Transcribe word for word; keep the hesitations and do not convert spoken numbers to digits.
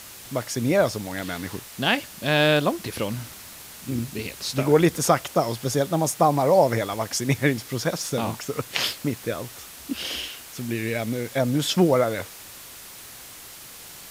vaccinera så många människor. Nej, eh, långt ifrån. Mm. Det är helt stört. Det går lite sakta, och speciellt när man stannar av hela vaccineringsprocessen ja. också, mitt i allt. Så blir det ännu, ännu svårare.